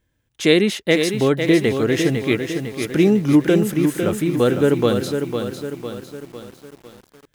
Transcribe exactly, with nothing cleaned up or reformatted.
CherishX birthday decoration kit, spring gluten free fluffy burger buns